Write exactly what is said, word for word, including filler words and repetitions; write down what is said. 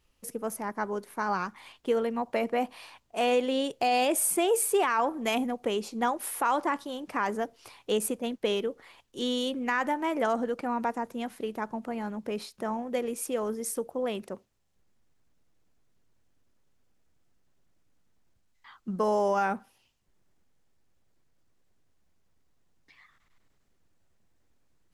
que você acabou de falar, que o lemon pepper, ele é essencial, né, no peixe. Não falta aqui em casa esse tempero. E nada melhor do que uma batatinha frita acompanhando um peixe tão delicioso e suculento. Boa.